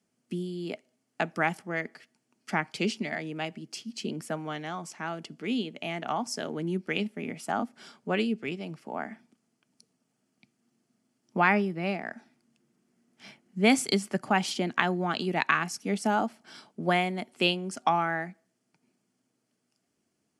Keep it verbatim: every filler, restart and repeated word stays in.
be a breathwork practitioner. You might be teaching someone else how to breathe. And also, when you breathe for yourself, what are you breathing for? Why are you there? This is the question I want you to ask yourself when things are